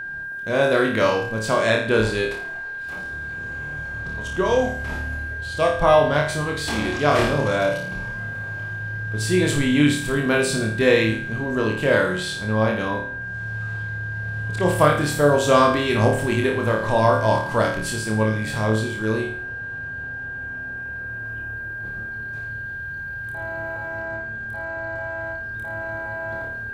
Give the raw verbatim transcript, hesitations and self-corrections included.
Eh, there you go. That's how Ed does it. Let's go. Stockpile maximum exceeded. Yeah, I know that. But seeing as we use three medicine a day, who really cares? I know I don't. Let's go fight this feral zombie and hopefully hit it with our car. Oh crap, it's just in one of these houses, really?